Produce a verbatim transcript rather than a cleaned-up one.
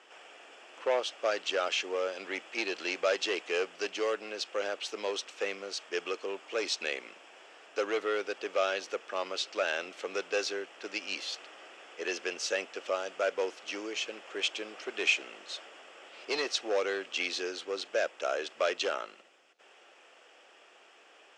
Crossed by Joshua and repeatedly by Jacob, the Jordan is perhaps the most famous biblical place name, the river that divides the promised land from the desert to the east. It has been sanctified by both Jewish and Christian traditions. In its water, Jesus was baptized by John.